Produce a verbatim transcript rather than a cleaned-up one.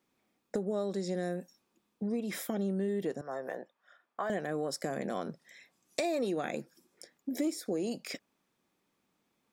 the world is in a really funny mood at the moment. I don't know what's going on. Anyway, this week